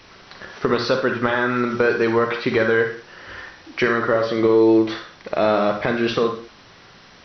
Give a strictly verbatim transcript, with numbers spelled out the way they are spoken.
from a separate man, but they work together. German Cross and Gold, uh, Panzersoldat